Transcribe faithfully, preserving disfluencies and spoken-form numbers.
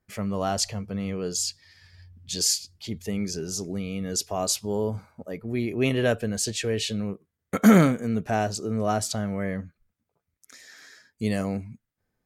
from the last company was just keep things as lean as possible. Like we, we ended up in a situation in the past, in the last time where, you know,